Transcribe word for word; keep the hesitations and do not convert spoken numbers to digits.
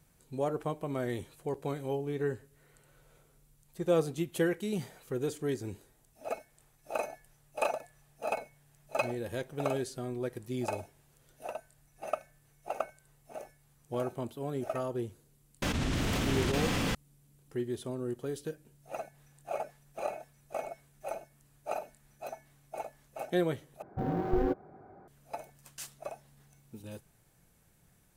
water pump on my four point oh liter two thousand Jeep Cherokee for this reason. Made a heck of a noise, sounded like a diesel. Water pump's only probably two years old. Previous owner replaced it. Anyway, that